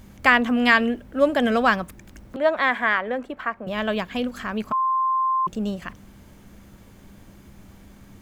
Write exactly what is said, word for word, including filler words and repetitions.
การทำงานร่วมกันระหว่างเรื่องอาหารเรื่องที่พักเนี้ยเราอยากให้ลูกค้ามีความที่นี่ค่ะ